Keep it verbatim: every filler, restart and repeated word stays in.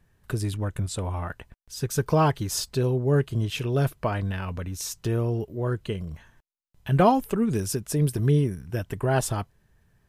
because he's working so hard. Six o'clock, he's still working. He should have left by now, but he's still working. And all through this, it seems to me that the grasshopper